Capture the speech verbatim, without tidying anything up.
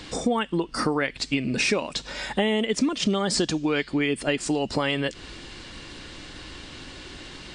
quite look correct in the shot. And it's much nicer to work with a floor plane that